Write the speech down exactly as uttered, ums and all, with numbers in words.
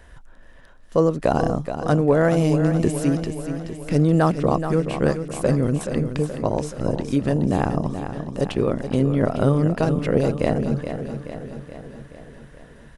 Full of guile, unwearying in deceit, can you not drop your tricks and your instinctive falsehood even now that you are in your own country again?